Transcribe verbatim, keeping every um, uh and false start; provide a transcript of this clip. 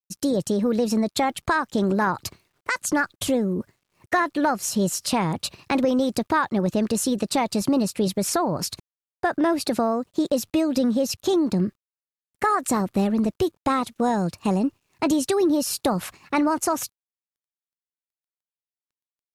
deity who lives in the church parking lot. That's not true. God loves his church, and we need to partner with him to see the church's ministries resourced. But most of all, he is building his kingdom. God's out there in the big bad world, Helen, and he's doing his stuff and wants us